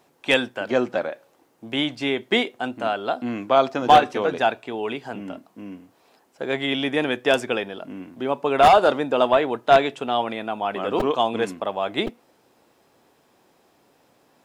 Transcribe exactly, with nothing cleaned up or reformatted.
ಗೆಲ್ತಾರೆ ಗೆಲ್ತಾರೆ ಬಿಜೆಪಿ ಅಂತ ಅಲ್ಲ, ಬಾಲಚಂದ್ರ ಜಾರಕಿಹೊಳಿ ಅಂತ. ಹಾಗಾಗಿ ಇಲ್ಲಿದೇನು ವ್ಯತ್ಯಾಸಗಳೇನಿಲ್ಲ. ಭೀಮಪ್ಪ ಗಡಾದ್, ಅರವಿಂದ್ ದಳವಾಯಿ ಒಟ್ಟಾಗಿ ಚುನಾವಣೆಯನ್ನ ಮಾಡಿದರು ಕಾಂಗ್ರೆಸ್ ಪರವಾಗಿ.